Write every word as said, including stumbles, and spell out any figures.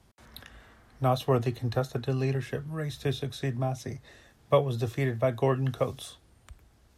Nosworthy contested the leadership race to succeed Massey, but was defeated by Gordon Coates.